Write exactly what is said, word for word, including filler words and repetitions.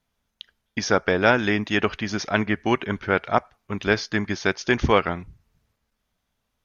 Isabella lehnt jedoch dieses Angebot empört ab und lässt dem Gesetz den Vorrang.